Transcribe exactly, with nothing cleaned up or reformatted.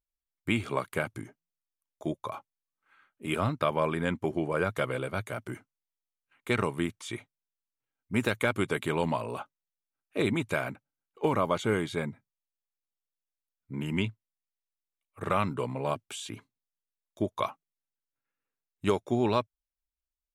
Pihlakäpy. Kuka? Ihan tavallinen puhuva ja kävelevä käpy. Kerro vitsi. Mitä käpy teki lomalla? Ei mitään. Orava söi sen. Nimi? Random lapsi. Kuka? Joku lapsi.